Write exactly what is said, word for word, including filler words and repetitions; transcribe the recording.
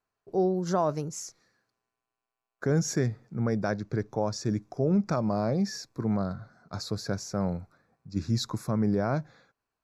ou jovens? Câncer numa idade precoce, ele conta mais por uma associação de risco familiar,